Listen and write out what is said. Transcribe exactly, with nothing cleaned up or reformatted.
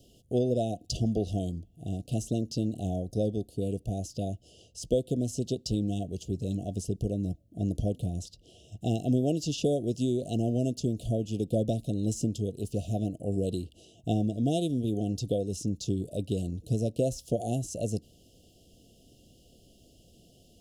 all about Tumble Home. Uh, Cass Langton, our global creative pastor, spoke a message at Team Night, which we then obviously put on the on the podcast. Uh, and we wanted to share it with you, and I wanted to encourage you to go back and listen to it if you haven't already. Um, it might even be one to go listen to again, because I guess for us as a